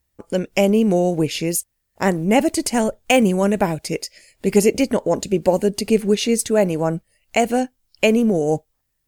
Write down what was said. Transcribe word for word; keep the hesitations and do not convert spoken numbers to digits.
them any more wishes, and never to tell anyone about it, because it did not want to be bothered to give wishes to anyone, ever any more.